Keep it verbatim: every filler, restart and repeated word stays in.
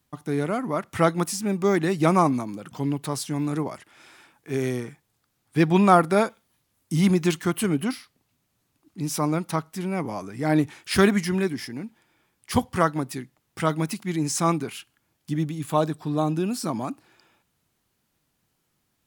yapmakta yarar var. Pragmatizmin böyle yan anlamları, konnotasyonları var. Ee, ve bunlar da iyi midir, kötü müdür? İnsanların takdirine bağlı. Yani şöyle bir cümle düşünün. Çok pragmatik, pragmatik bir insandır gibi bir ifade kullandığınız zaman